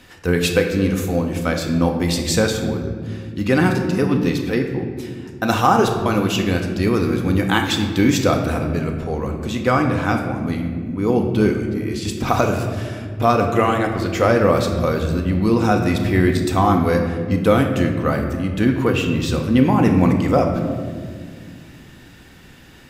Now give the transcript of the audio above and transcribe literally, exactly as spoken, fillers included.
They're expecting you to fall on your face and not be successful with them. You're going to have to deal with these people. And the hardest point at which you're going to have to deal with them is when you actually do start to have a bit of a poor run, because you're going to have one. We, we all do. It's just part of, part of growing up as a trader, I suppose, is that you will have these periods of time where you don't do great, that you do question yourself, and you might even want to give up.